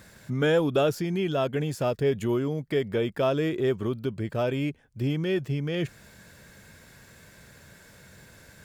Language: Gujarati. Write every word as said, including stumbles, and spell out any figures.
મેં ઉદાસીની લાગણી સાથે જોયું કે ગઈકાલે એ વૃદ્ધ ભિખારી ધીમે ધીમે